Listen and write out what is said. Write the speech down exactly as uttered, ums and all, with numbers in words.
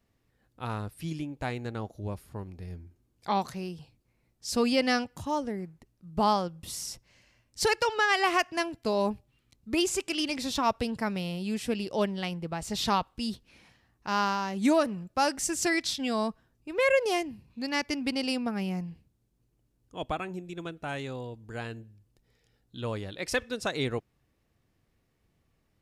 uh, feeling tayo na nakukuha from them. Okay. So, yan ang colored bulbs. So, itong mga lahat ng to, basically, nagsha-shopping kami, usually online, diba? Sa Shopee. Uh, yun. Pag sa search nyo, yung meron yan. Doon natin binili yung mga yan. Oh, parang hindi naman tayo brand loyal. Except dun sa Aero.